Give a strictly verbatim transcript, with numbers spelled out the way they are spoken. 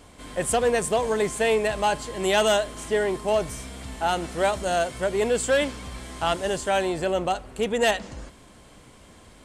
It's something that's not really seen that much in the other steering quads um, throughout the throughout the industry um, in Australia and New Zealand, but keeping that